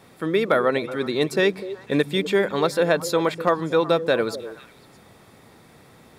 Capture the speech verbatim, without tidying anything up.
For me, by running it through the intake, in the future, unless it had so much carbon buildup that it was